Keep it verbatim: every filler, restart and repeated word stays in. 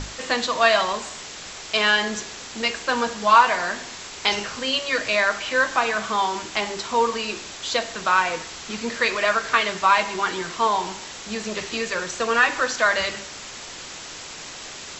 essential oils and mix them with water and clean your air, purify your home, and totally shift the vibe. You can create whatever kind of vibe you want in your home using diffusers. So when I first started,